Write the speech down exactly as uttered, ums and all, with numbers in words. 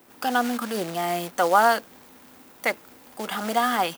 ก็น้ำเป็นคนอื่นไงแต่ว่าแต่กูทำไม่ได้